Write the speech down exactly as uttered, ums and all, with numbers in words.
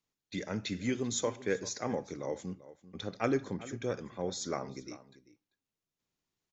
Die Antivirensoftware ist Amok gelaufen und hat alle Computer im Haus lahmgelegt.